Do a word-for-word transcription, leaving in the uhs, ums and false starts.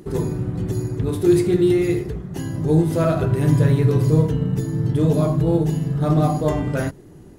तो दोस्तों इसके लिए बहुत सारा अध्ययन चाहिए दोस्तों, जो आपको हम आपको हम बताएं।